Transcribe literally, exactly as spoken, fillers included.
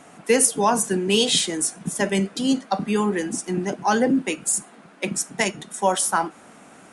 This was the nation's seventeenth appearance in the Olympics, except for some.